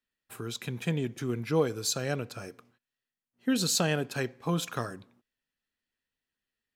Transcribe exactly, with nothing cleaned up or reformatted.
continued to enjoy the cyanotype. Here's a cyanotype postcard.